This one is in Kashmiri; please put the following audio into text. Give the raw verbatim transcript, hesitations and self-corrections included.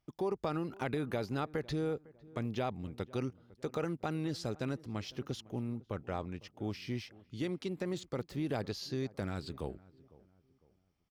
کوٚر پنُن اَڈٕ غزنا پٮ۪ٹھٕ پنجاب منتقل تہٕ کٔرٕن پنٕنہِ سلطنت مشرقس کُن بڑراونٕچ کوٗشش، ییٚمہِ کِنۍ تٔمِس پرتھوی راجس سۭتۍ تناضہٕ گوٚو۔